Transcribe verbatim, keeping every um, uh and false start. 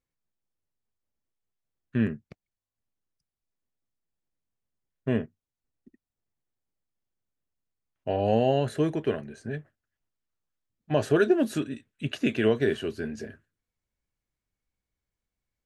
うん。うん。ああ、そういうことなんですね。まあ、それでもつ、生きていけるわけでしょ、全然。